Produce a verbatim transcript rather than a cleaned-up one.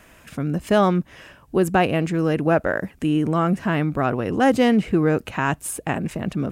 from the film was by Andrew Lloyd Webber, the longtime Broadway legend who wrote Cats and Phantom of